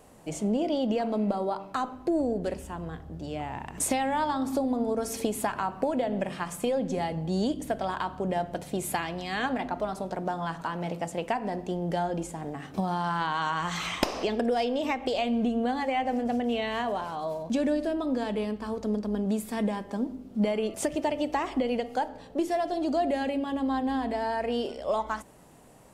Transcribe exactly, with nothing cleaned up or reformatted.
sendiri, dia membawa Apu bersama dia. Sarah langsung mengurus visa Apu dan berhasil. Jadi setelah Apu dapat visanya, mereka pun langsung terbanglah ke Amerika Serikat dan tinggal di sana. Wah, yang kedua ini happy ending banget ya teman-teman ya. Wow, jodoh itu emang gak ada yang tahu teman-teman. Bisa datang dari sekitar kita, dari dekat, bisa datang juga dari mana-mana, dari lokasi